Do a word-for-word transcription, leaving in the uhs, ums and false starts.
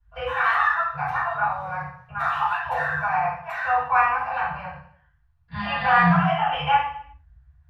tiến hóa lạm phát cộng đồng là nó hấp thụ và các cơ quan nó sẽ làm việc. Ừ. Thì bà có thấy là bị đang